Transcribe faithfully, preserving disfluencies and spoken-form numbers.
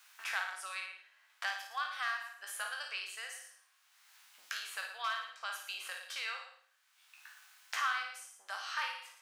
trapezoid, that's one half the sum of the bases, b sub one plus b sub two, times the height